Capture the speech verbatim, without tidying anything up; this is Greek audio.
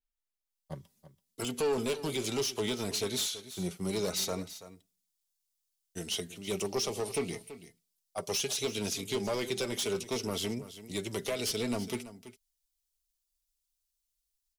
Λοιπόν, έχουμε και δηλώσεις που για να ξέρεις στην εφημερίδα Σαν για τον Κώστα Φορτούλη. Αποσύρθηκε από την εθνική ομάδα και ήταν εξαιρετικός μαζί μου, γιατί με κάλεσε, λέει, να μου πει